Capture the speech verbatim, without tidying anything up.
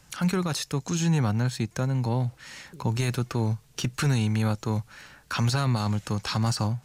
한결같이 또 꾸준히 만날 수 있다는 거, 거기에도 또 깊은 의미와 또 감사한 마음을 또 담아서